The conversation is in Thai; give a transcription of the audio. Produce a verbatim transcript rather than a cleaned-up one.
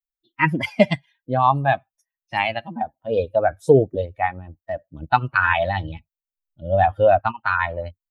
อัน ยอมแบบใช้แล้วก็แบบพระเอกก็แบบสูบเลยกลายมาแบบเหมือนต้องตายแล้วอย่างเงี้ยเออแบบคือแบบต้องตายเลย